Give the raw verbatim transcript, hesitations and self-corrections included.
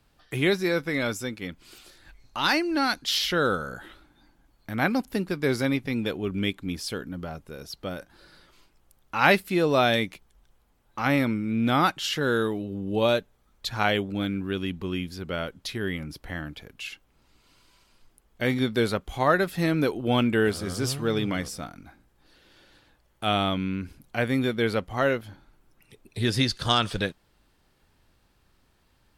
Here's the other thing I was thinking. I'm not sure, and I don't think that there's anything that would make me certain about this, but I feel like I am not sure what Tywin really believes about Tyrion's parentage. I think that there's a part of him that wonders, is this really my son? Um, I think that there's a part of... Because he's confident.